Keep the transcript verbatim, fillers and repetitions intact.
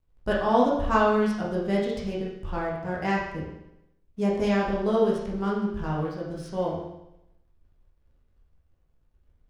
but all the powers of the vegetative part are active, yet they are the lowest among the powers of the soul.